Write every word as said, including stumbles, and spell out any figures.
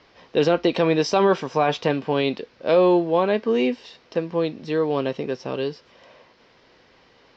There's an update coming this summer for Flash ten point oh one, I believe. ten point oh one, I think that's how it is.